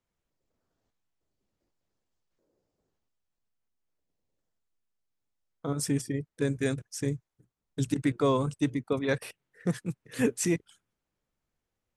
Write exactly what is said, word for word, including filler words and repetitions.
Ah, sí, sí, te entiendo, sí. El típico, el típico viaje. Sí,